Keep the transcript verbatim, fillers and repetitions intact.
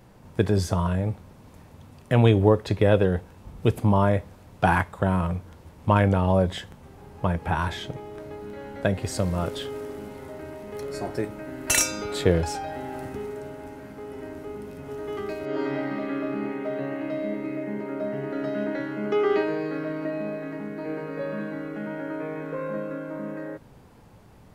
the design, and we work together with my background, my knowledge, my passion. Thank you so much. Santé. Cheers.